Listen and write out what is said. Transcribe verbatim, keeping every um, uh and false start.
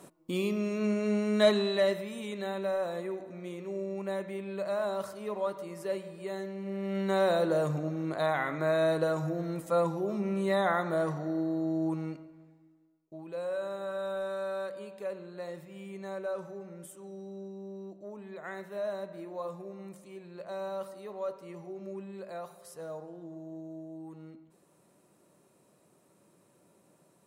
إن الذين لا يؤمنون بالآخرة زينا لهم أعمالهم فهم يعمهون أولئك الذين لهم سوء العذاب وهم في الآخرة هم الأخسرون.